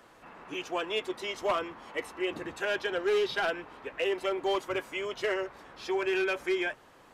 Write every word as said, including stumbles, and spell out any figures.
Each one need to teach one, explain to the third generation your aims and goals for the future. Show a little love for your